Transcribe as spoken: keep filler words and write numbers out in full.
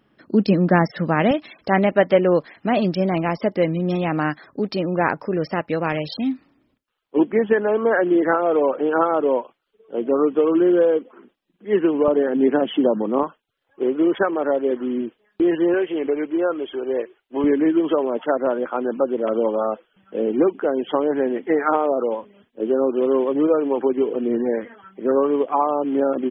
ဦးတင်ဦးကဆိုပါတယ်။ဒါနဲ့ပတ်သက်လို့မအင်ကြင်းနိုင်ကဆက်သွယ်မြင်းမြန်းရမှာဦးတင်ဦးကအခုလိုစပြောပါတယ်ရှင်။ဟိုပြင်ဆင်နိုင်မဲ့အနေအထားကတော့အင်အားကတော့ကျွန်တော်တို့လေးပဲပြည့်စုံသွားတဲ့အနေအထားရှိတာပေါ့နော်။ဒီလိုဆက်မှတ်ထားတဲ့ဒီပြင်ဆင်လို့ရှိရင်ဘယ်လိုပြင်ရမလဲဆိုတော့မူရလေးသုံးဆောင်မှာချထားတဲ့ခါနဲ့ပတ်သက်တာတော့ကအဲလောက်ကန်ဆောင်ရွက်နေတဲ့အင်အားကတော့ကျွန်တော်တို့အမျိုးသားဒီမိုကရေစီအနေနဲ့ကျွန်တော်တို့အားများ